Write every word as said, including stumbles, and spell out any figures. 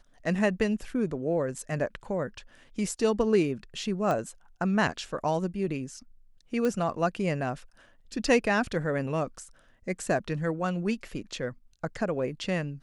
and had been through the wars and at court, he still believed she was a match for all the beauties. He was not lucky enough to take after her in looks, except in her one weak feature, a cutaway chin.